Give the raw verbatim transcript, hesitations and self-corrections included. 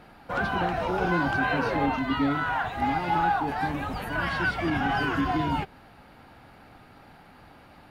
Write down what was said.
Just about four minutes at this stage of the game. Now Mike will come across the screen as they begin.